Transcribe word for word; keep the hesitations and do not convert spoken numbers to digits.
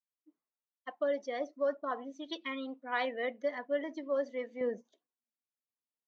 apologized, both publicly and in private. The apology was refused.